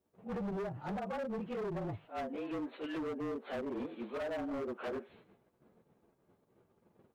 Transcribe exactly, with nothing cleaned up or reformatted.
அந்த மாதிரி முடிக்கிறது தானே. நீங்கள் சொல்லுவது சரி. இவ்வாறான ஒரு கருத்து